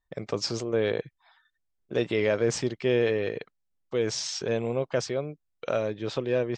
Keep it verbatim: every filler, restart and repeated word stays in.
Entonces le, le llegué a decir que, pues, en una ocasión ah, yo solía